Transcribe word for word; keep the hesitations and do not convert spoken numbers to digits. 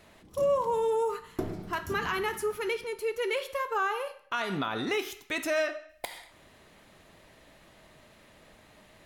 Huhu, hat mal einer zufällig eine Tüte Licht dabei? Einmal Licht, bitte!